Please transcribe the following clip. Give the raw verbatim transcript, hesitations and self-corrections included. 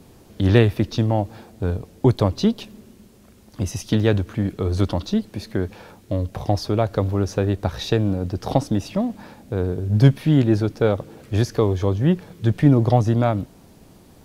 il est effectivement euh, authentique, et c'est ce qu'il y a de plus euh, authentique, puisque on prend cela, comme vous le savez, par chaîne de transmission, euh, depuis les auteurs jusqu'à aujourd'hui, depuis nos grands imams